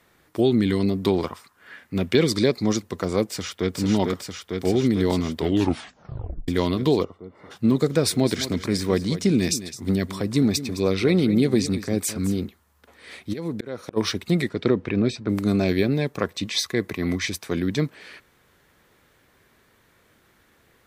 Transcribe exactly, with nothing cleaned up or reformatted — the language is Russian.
Полмиллиона долларов. На первый взгляд может показаться, что это много. Что это, Полмиллиона что это, долларов. Миллиона долларов. Но когда смотришь на производительность, в необходимости вложений не возникает сомнений. Я выбираю хорошие книги, которые приносят мгновенное практическое преимущество людям,